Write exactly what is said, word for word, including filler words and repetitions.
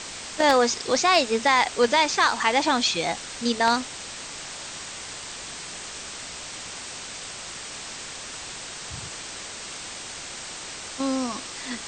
对我，我现在已经在，我在上，我还在上学。你呢？嗯。